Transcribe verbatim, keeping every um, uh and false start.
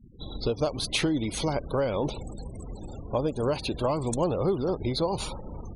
So if that was truly flat ground, I think the Ratchet driver won it. Oh look, he's off.